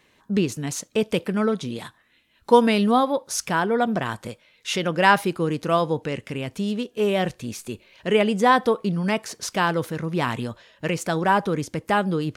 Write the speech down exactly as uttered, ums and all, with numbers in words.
business e tecnologia, come il nuovo Scalo Lambrate, scenografico ritrovo per creativi e artisti, realizzato in un ex scalo ferroviario, restaurato rispettando i